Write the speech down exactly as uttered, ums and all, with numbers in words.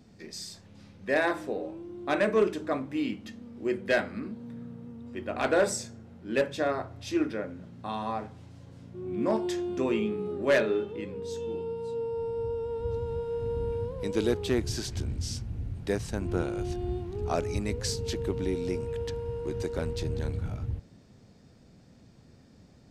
this. Therefore, unable to compete with them, with the others, lepcha children are not doing well in schools. In the lepcha existence, death and birth are inextricably linked with the Kanchenjunga.